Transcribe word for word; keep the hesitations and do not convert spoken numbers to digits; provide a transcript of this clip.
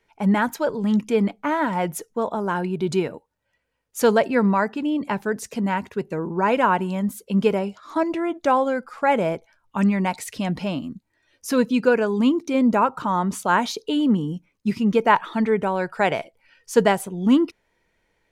And that's what LinkedIn ads will allow you to do. So let your marketing efforts connect with the right audience and get a one hundred dollars credit on your next campaign. So if you go to linkedin.com slash Amy, you can get that one hundred dollars credit. So that's link.